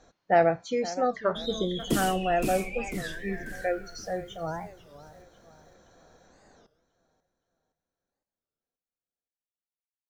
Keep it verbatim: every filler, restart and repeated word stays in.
There are two small cafes in town where locals and students go to socialize.